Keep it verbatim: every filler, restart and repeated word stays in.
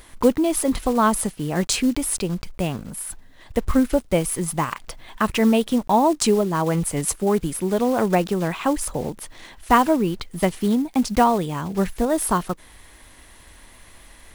Goodness and philosophy are two distinct things. The proof of this is that, after making all due allowances for these little irregular households, Favourite, Zéphine, and Dahlia were philosophical.